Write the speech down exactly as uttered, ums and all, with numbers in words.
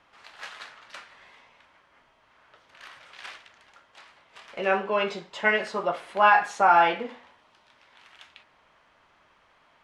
And I'm going to turn it so the flat side